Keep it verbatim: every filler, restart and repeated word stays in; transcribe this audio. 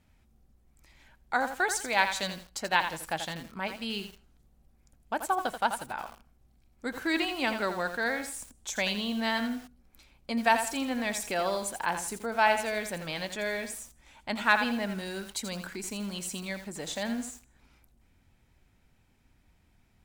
Our first reaction to that discussion might be, what's all the fuss about? Recruiting younger workers, training them, investing in their skills as supervisors and managers, and having them move to increasingly senior positions